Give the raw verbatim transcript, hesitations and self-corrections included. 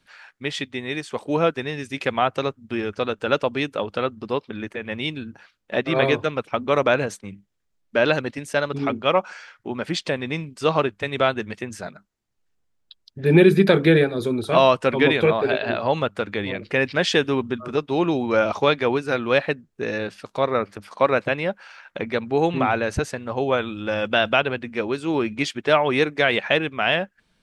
مش دينيريس واخوها. دينيريس دي كان معاها ثلاث بي... ثلاثه بيض او ثلاث بيضات من التنانين قديمه جدا اه. متحجره بقالها سنين، بقالها مئتين سنه مم. متحجره، ومفيش تنانين ظهرت تاني بعد ال مئتين سنه. دينيريس دي تارجيريان اظن، صح؟ اه هم ترجريان، بتوع اه ه- ه- التنانين. هم الترجريان. اه. كانت ماشيه دو- مم. بالبيضات دول، واخوها جوزها لواحد آه، في قاره في قاره تانية جنبهم، مم. على اساس ان هو ال- بقى بعد ما تتجوزوا الجيش بتاعه يرجع يحارب معاه